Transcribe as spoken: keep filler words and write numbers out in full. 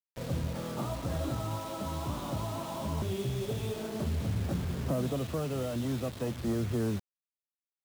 Uh, we've got a further uh, news update for you. Here's